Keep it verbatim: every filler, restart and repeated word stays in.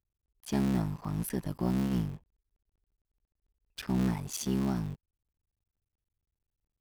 将暖黄色的光晕充满希望。